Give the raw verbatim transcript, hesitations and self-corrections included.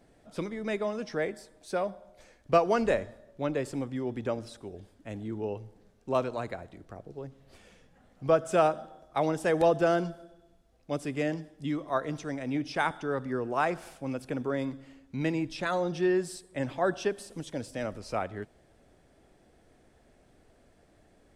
Some of you may go into the trades, so, but one day, one day some of you will be done with school, and you will love it like I do, probably. But uh, I want to say well done. Once again, you are entering a new chapter of your life, one that's going to bring many challenges and hardships. I'm just going to stand off the side here.